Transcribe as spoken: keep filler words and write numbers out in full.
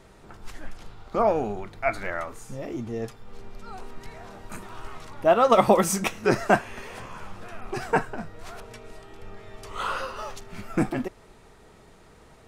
Oh, dodged arrows. Yeah, you did. That other horse.